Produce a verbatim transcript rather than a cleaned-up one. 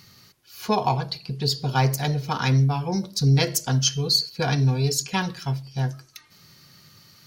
Vor Ort gibt es bereits eine Vereinbarung zum Netzanschluss für ein neues Kernkraftwerk.